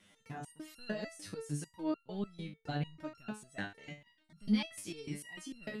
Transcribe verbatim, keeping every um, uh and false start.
The first was to support all you budding podcasters out there. The next is, as you heard